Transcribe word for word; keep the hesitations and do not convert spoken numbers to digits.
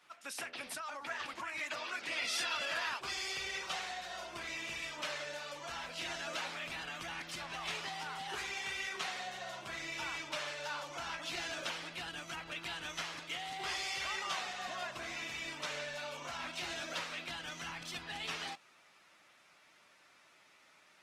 The second time around, we bring it on again, shout it out. We will, we will rock you, we're gonna rock you, baby. We will, we will rock you, we're gonna rock, we're gonna rock, yeah. We will, we will rock you, we're gonna rock you, baby.